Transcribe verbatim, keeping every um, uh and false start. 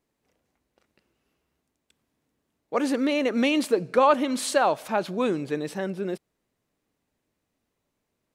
What does it mean? It means that God himself has wounds in his hands and his